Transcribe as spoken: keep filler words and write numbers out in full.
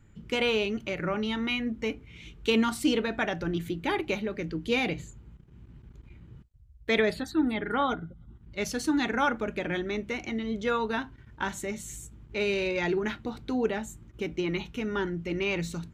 creen erróneamente que no sirve para tonificar, que es lo que tú quieres. Pero eso es un error. Eso es un error porque realmente en el yoga haces eh, algunas posturas que tienes que mantener, sostener